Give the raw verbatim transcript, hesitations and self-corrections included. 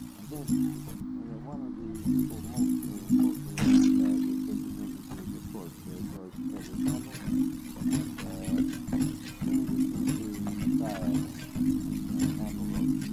This is uh, one of the people most uh, closely uh, with the course, uh, course that is normal. And uh, in addition to style and handle